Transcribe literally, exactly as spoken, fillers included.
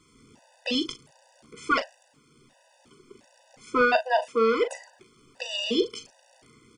beak, foot, foot, foot, beak,